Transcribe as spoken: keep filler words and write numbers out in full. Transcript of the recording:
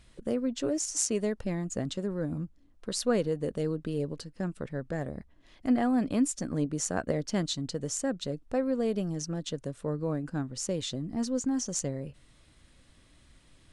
They rejoiced to see their parents enter the room, persuaded that they would be able to comfort her better, and Ellen instantly besought their attention to the subject by relating as much of the foregoing conversation as was necessary.